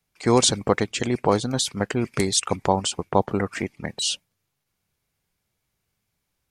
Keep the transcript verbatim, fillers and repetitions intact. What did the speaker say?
Cures and potentially poisonous metal-based compounds were popular treatments.